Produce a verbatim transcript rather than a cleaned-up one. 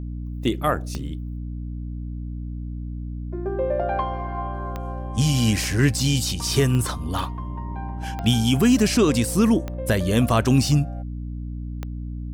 第二集。一时激起千层浪，李威的设计思路在研发中心。